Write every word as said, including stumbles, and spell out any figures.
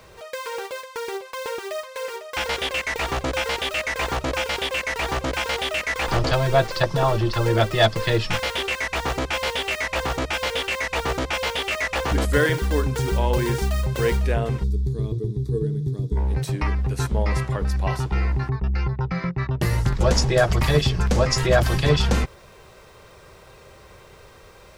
Don't tell me about the technology, tell me about the application. It's very important to always break down the problem, programming problem into the smallest parts possible. What's the application? What's the application?